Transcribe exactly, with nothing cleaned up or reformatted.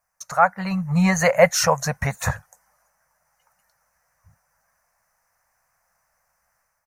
struggling near the edge of the pit.